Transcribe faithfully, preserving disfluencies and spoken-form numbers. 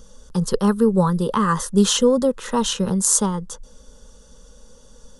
And to everyone they asked, they showed their treasure and said,